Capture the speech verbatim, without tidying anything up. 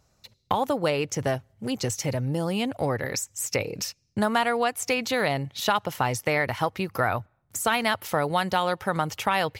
all the way to the we just hit a million orders stage. No matter what stage you're in, Shopify's there to help you grow. Sign up for a one dollar per month trial period